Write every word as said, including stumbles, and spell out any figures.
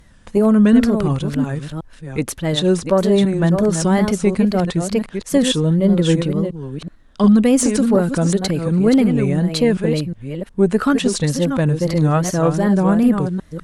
The ornamental part of life, its pleasures, body and mental, scientific and artistic, social and individual, on the basis of work undertaken willingly and cheerfully, with the consciousness of benefiting ourselves and our neighbour.